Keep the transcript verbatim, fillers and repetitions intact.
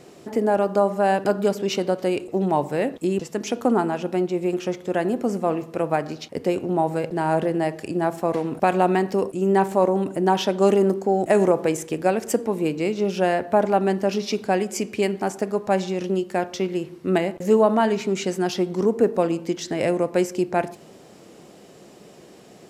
Narodowe odniosły się do tej umowy i jestem przekonana, że będzie większość, która nie pozwoli wprowadzić tej umowy na rynek i na forum parlamentu i na forum naszego rynku europejskiego. Ale chcę powiedzieć, że parlamentarzyści Koalicji piętnastego października, czyli my, wyłamaliśmy się z naszej grupy politycznej Europejskiej Partii